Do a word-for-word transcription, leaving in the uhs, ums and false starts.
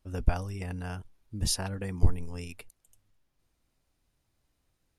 of the Ballymena Saturday Morning League.